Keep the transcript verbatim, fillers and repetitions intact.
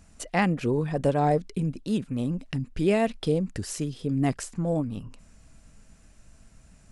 Andrew had arrived in the evening, and Pierre came to see him next morning.